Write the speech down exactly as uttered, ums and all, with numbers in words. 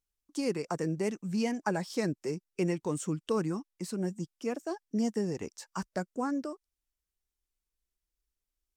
quiere atender bien a la gente en el consultorio, eso no es de izquierda ni es de derecha. ¿Hasta cuándo